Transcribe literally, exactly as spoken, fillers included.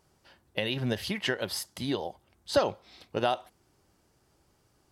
and even the future of steel. So, without